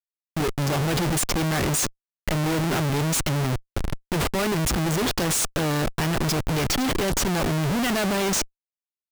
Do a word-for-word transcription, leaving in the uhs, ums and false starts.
unser heutiges Thema ist Ernährung am Lebensende. Wir freuen uns riesig, dass äh, eine unserer Pädiatrie-Ärzte in der Uni Hühner dabei ist.